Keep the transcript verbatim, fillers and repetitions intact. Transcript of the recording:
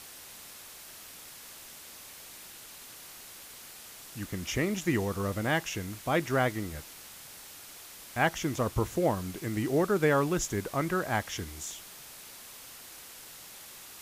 You can change the order of an action by dragging it. Actions are performed in the order they are listed under Actions.